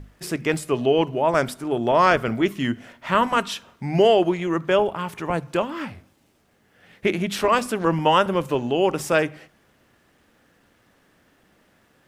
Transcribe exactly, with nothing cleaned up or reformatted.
this against the Lord while I'm still alive and with you, how much more will you rebel after I die? He, he tries to remind them of the law, to say,